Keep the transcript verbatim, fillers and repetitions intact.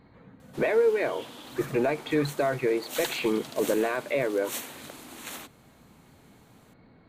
Very well. If you'd like to start your inspection of the lab area,